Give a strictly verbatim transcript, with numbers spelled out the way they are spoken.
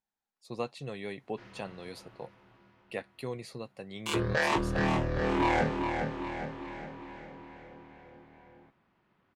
育ちの良い坊ちゃんの良さと、逆境に育った人間の強さ。